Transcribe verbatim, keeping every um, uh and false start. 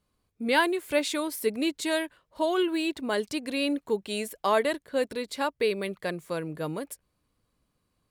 میانہِ فرٛٮ۪شو سِگنیچر ہول wheat multi گرٛین cookies آرڈرٕ خٲطرٕ چھا پیمیٚنٹ کنفٔرم گٔمٕژ؟